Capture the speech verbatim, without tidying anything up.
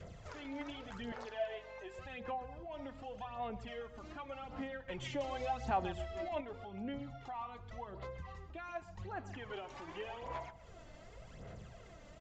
thing we need to do today is thank our wonderful volunteer for coming up here and showing us how this wonderful new product works. Guys, let's give it up for Gil.